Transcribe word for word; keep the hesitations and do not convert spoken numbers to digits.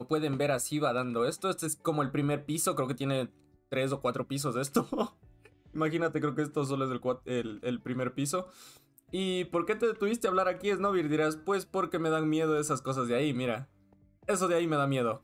pueden ver, así va dando esto. Este es como el primer piso, creo que tiene tres o cuatro pisos de esto. Imagínate, creo que esto solo es el, el, el primer piso. ¿Y por qué te detuviste a hablar aquí, Snowbeard? Dirás, pues porque me dan miedo esas cosas de ahí, mira. Eso de ahí me da miedo.